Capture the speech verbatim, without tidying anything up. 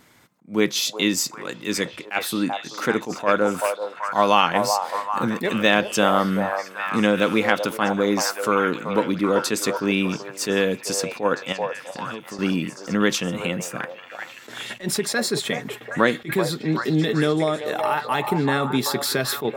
which is is a absolutely critical part of our lives. That um, you know that we have to find ways for what we do artistically to to support and, and hopefully enrich and enhance that. And success has changed, right? Because n- n- no longer I, I can now be successful